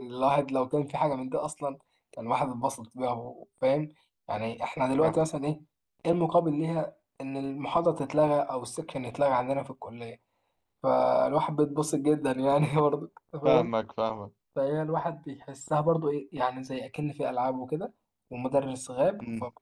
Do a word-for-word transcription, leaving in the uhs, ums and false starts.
الواحد لو كان في حاجة من ده أصلا كان الواحد اتبسط بيها، فاهم؟ يعني إحنا دلوقتي مثلا إيه، إيه المقابل ليها؟ إن المحاضرة تتلغى أو السكشن يتلغى عندنا في الكلية، فالواحد بيتبسط جدا يعني برضه، فاهم؟ فاهمك فاهمك. فهي الواحد بيحسها برضه إيه، يعني زي أكن في ألعاب وكده، والمدرس غاب، مم.